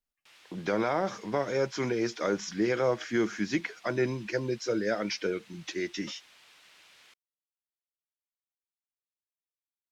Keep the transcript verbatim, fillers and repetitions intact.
Danach war er zunächst als Lehrer für Physik an den Chemnitzer Lehranstalten tätig.